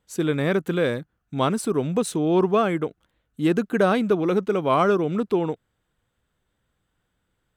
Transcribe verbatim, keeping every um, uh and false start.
சில நேரத்துல மனசு ரொம்ப சோர்வா ஆயிடும், எதுக்குடா இந்த உலகத்துல வாழறோம்னு தோணும்.